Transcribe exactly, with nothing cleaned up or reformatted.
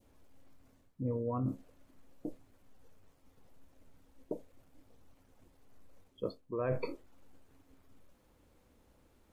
mu one, just black.